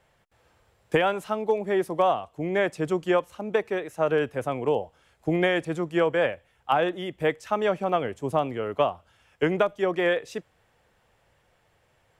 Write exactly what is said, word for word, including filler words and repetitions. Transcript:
대한상공회의소가 국내 제조기업 삼백 회사를 대상으로 국내 제조기업의 알 이 백 참여 현황을 조사한 결과 응답 기업의 십